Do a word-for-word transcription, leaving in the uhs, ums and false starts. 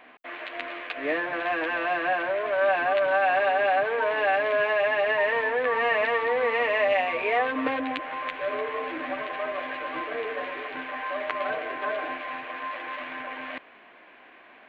يا من